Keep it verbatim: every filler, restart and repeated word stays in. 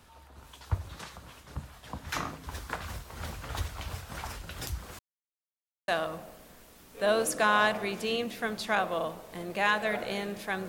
So, those God redeemed from trouble and gathered in from